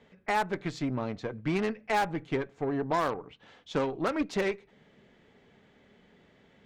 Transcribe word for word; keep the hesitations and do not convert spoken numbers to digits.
advocacy mindset, being an advocate for your borrowers. So let me take